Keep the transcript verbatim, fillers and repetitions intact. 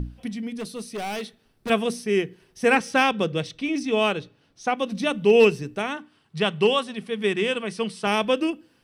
de mídias sociais para você. Será sábado, às quinze horas. Sábado, dia doze, tá? Dia doze de fevereiro, vai ser um sábado.